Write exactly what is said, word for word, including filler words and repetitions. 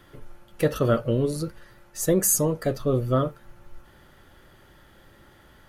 quatre-vingt-onze cinq cent quatre-vingts.